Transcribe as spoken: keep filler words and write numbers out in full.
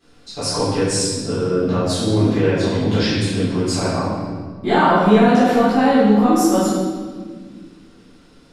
Was kommt jetzt äh, dazu und wäre jetzt noch ein Unterschied zu den Polizeibeamten? Ja, auch hier halt der Vorteil, du bekommst was.